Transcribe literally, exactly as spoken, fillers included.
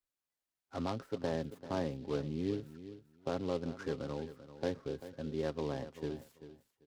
Amongst the bands playing were Muse, Fun-Loving Criminals, Faithless and the Avalanches.